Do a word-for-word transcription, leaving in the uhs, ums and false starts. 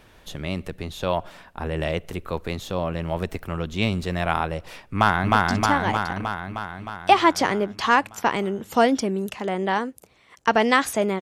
penso all'elettrico, penso alle nuove Technologie in generale. Man, man, man, man, man, man, man. Er hatte an dem Tag zwar einen vollen Terminkalender, aber nach seiner